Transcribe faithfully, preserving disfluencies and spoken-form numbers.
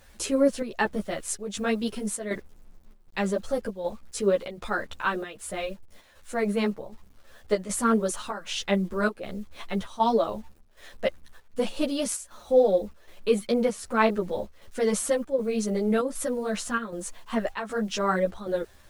two or three epithets which might be considered as applicable to it in part, I might say. For example, that the sound was harsh and broken and hollow, but the hideous whole is indescribable for the simple reason that no similar sounds have ever jarred upon the